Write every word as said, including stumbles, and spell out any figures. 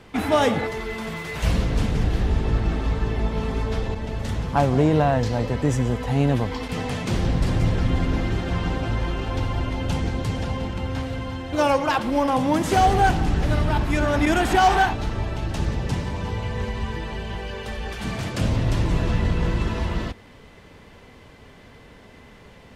Fight. I realized like that this is attainable. I'm gonna wrap one on one shoulder, I'm gonna wrap the other on the other shoulder.